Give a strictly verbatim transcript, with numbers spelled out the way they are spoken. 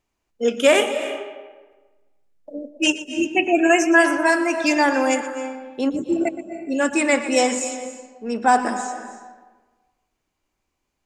¿El qué? Sí, dice que no es más grande que una nuez y no tiene, y no tiene pies ni patas.